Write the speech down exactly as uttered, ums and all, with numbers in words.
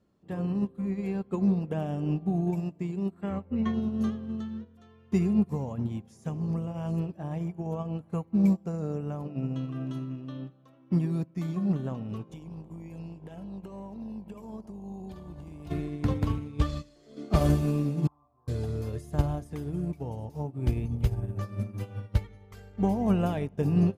Trăng khuya công đàn buông tiếng khóc, tiếng gõ nhịp sông lang ai oan khóc tơ lòng, như tiếng lòng chim quyên đang đón gió thu về. Anh từ xa xứ bỏ về nhà, bỏ lại tình